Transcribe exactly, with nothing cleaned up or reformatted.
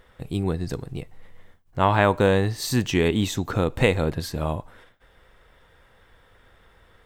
英文是怎么念。然后还有跟视觉艺术课配合的时候，